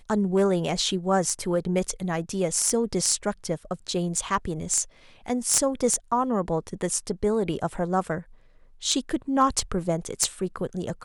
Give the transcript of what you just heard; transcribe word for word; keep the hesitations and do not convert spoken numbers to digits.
unwilling as she was to admit an idea so destructive of Jane's happiness and so dishonorable to the stability of her lover. She could not prevent its frequently occurring